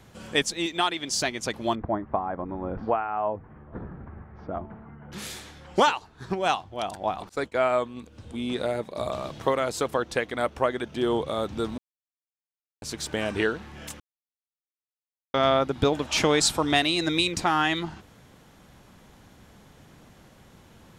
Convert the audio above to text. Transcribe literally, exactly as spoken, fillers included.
It's not even second. It's like one point five on the list. Wow. So. Well, well, well, well. It's like um, we have uh, Protoss so far taken up. Probably going to do uh, the expand here. Uh, the build of choice for many. In the meantime,